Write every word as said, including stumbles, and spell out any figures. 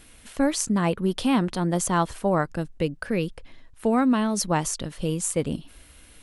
First night we camped on the South Fork of Big Creek, four miles west of Hays City.